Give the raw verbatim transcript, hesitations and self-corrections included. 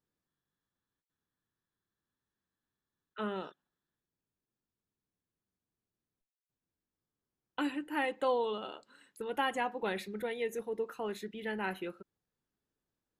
嗯，哎，太逗了！怎么大家不管什么专业，最后都靠的是 B 站大学和